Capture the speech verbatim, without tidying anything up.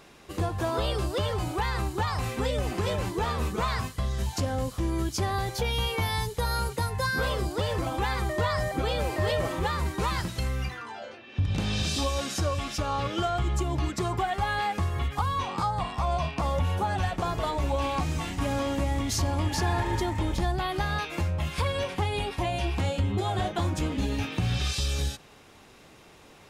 Go go， we will run run，we will run run。救护车支援 ，Go go go，we will run run，we will run run。我受伤了，救护车快来！哦哦哦哦，快来帮帮我！有人受伤，救护车来啦！嘿嘿嘿嘿，我来帮助你。